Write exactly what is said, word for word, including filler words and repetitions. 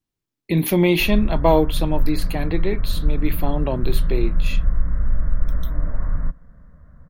Information about some of these candidates may be found on this page.